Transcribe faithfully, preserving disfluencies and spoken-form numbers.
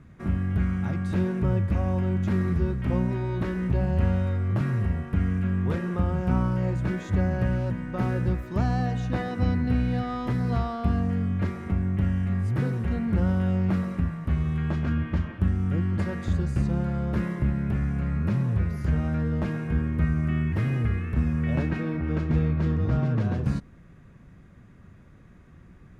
I turn my collar to the cold and damp when my eyes were stabbed by the flash of a neon light. It split the night and touched the sound of silence, and in the naked light I